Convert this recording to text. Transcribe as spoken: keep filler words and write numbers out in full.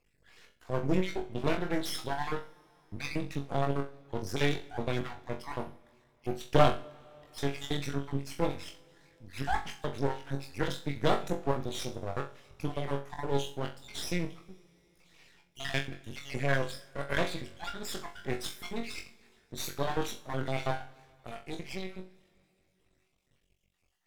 For me, blended and slaughtered, made to honor Jose Eleno Patron. It's done. Saint Major Louis finished. George Padron has just begun to pour the cigar to honor Carlos Fuentes Senior And he has, uh, actually, the cigar, it's finished. The cigars are now uh, aging